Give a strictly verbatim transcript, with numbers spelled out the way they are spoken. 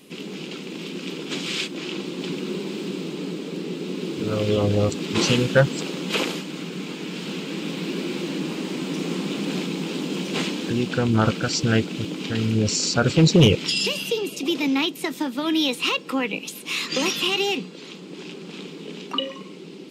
No, no, no, cinque. Jika markas Knight of Chinese. Harusnya sini ya? This seems to be the Knights of Favonius headquarters. Let's head in.